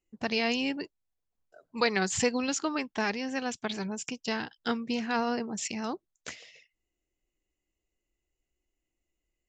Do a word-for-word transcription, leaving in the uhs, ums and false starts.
Para ir, bueno, según los comentarios de las personas que ya han viajado demasiado,